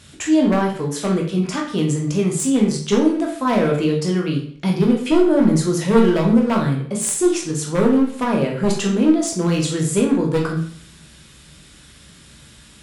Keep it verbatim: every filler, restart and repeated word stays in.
Austrian rifles from the Kentuckians and Tennesseans joined the fire of the artillery, and in a few moments was heard along the line a ceaseless rolling fire whose tremendous noise resembled the con